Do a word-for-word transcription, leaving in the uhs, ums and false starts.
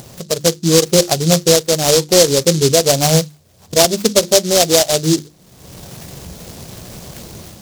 परिषद की ओर से अधीनस्थ सेवा चयन आयोग को अभियाचन भेजा जाना है। राजस्व परिषद में अभी